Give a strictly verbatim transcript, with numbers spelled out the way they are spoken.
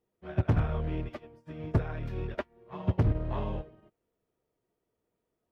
No matter how many M Cs I eat up. Oh, oh.